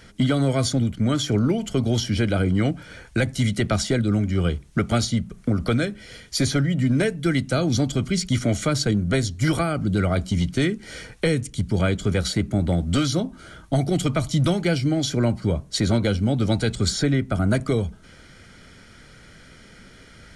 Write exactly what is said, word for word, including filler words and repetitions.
Il y en aura sans doute moins sur l'autre gros sujet de la réunion, l'activité partielle de longue durée. Le principe, on le connaît, c'est celui d'une aide de l'État aux entreprises qui font face à une baisse durable de leur activité, aide qui pourra être versée pendant deux ans, en contrepartie d'engagements sur l'emploi, ces engagements devant être scellés par un accord